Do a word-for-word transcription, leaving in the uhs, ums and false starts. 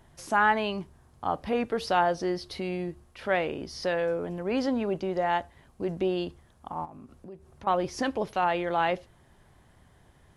assigning uh, paper sizes to trays. So, and the reason you would do that would be, um, would probably simplify your life.